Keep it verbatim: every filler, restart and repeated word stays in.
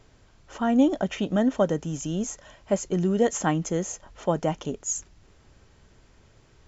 finding A treatment for the disease has eluded scientists for decades